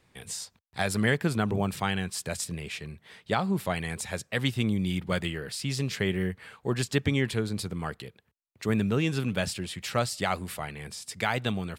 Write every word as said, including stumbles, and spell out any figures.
As America's number one finance destination, Yahoo Finance has everything you need, whether you're a seasoned trader or just dipping your toes into the market. Join the millions of investors who trust Yahoo Finance to guide them on their